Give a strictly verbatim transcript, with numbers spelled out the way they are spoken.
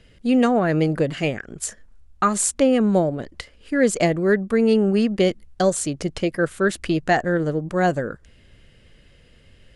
You know I'm in good hands. I'll stay a moment. Here is Edward bringing wee bit Elsie to take her first peep at her little brother.